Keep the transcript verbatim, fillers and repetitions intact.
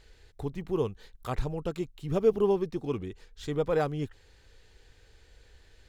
ক্ষতিপূরণ কাঠামোটাকে কীভাবে প্রভাবিত করবে সে ব্যাপারে আমি একটু